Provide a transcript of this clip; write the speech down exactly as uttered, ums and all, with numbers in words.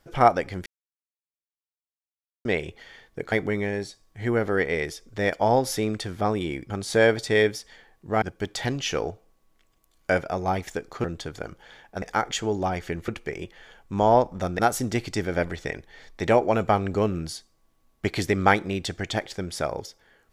The part that confuses me, that right-wingers, whoever it is, they all seem to value conservatives, right, the potential of a life that could in front of them, and the actual life in front would be more than that's indicative of everything. They don't want to ban guns because they might need to protect themselves.